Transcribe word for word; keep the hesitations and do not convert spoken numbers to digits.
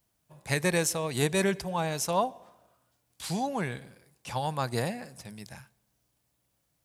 베델에서 예배를 통하여서 부흥을 경험하게 됩니다.